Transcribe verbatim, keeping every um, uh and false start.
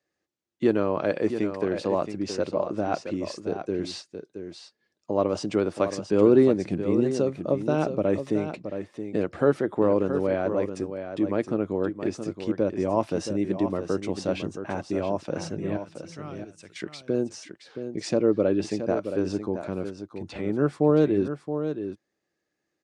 You know, I, I think there's a lot to be said about that piece, that there's a lot of us enjoy the flexibility and the convenience of, of that, but I think in a perfect world, and the way I'd like to do my clinical work is to keep it at the office and even do my virtual sessions at the office. And yeah, it's, it's extra expense, et cetera. But I just think that physical kind of container for it is